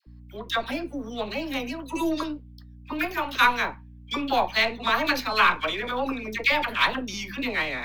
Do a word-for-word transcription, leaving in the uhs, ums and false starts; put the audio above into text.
กูจะให้กูห่วงได้ยังไงเนี่ยกูดูมึงมึงไม่ทำพังอะมึงบอกแพลนกูมาให้มันฉลาดกว่านี้ได้ไหมว่ามึงมึงจะแก้ปัญหาให้มันดีขึ้นยังไงอะ